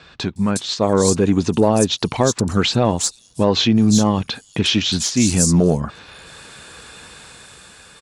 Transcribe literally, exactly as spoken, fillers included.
took much sorrow that he was obliged to part from herself, while she knew not if she should see him more.